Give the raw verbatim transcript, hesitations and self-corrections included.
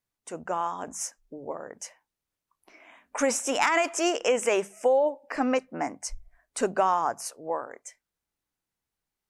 to God's word. Christianity is a full commitment to God's word.